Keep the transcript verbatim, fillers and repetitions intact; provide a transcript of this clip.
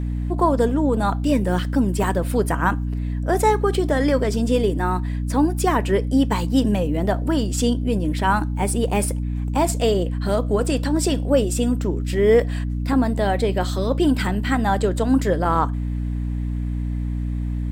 收购的路呢变得更加的复杂。而在过去的六个星期里呢，从价值一百亿美元的卫星运营商 S E S S A 和国际通信卫星组织，他们的这个合并谈判呢就终止了。